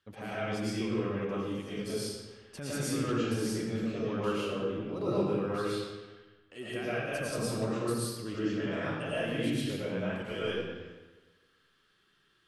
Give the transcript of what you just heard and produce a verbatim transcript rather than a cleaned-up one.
of having these people who are like, you think this Tennessee version is significantly worse or a little bit worse. It, that, that tells us more towards three three now. That used to have been that good.